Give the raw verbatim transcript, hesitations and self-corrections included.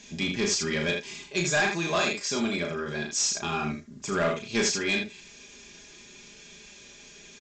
deep history of it, exactly like so many other events um, throughout history. And